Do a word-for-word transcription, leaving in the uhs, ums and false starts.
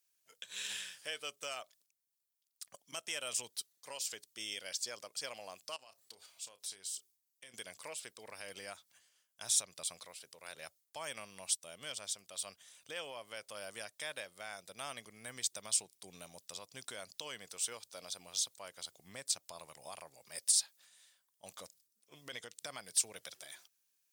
Hei tota, mä tiedän sut CrossFit-piireistä, sieltä, siellä me ollaan tavattu. Sä oot siis entinen CrossFit-urheilija, S M-tason CrossFit-urheilija, painonnostaja, myös S M-tason leuanveto ja vielä kädenvääntö. Nämä on niin kuin ne, mistä mä sut tunnen, mutta sä oot nykyään toimitusjohtajana semmoisessa paikassa kuin Metsäpalvelu Arvometsä. Onko, menikö tämä nyt suurin piirtein?